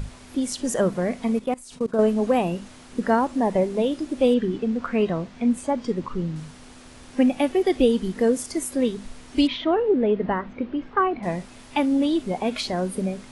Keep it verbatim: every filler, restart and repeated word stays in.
Feast was over, and the guests were going away. The godmother laid the baby in the cradle and said to the queen, "Whenever the baby goes to sleep, be sure you lay the basket beside her, and leave the eggshells in it,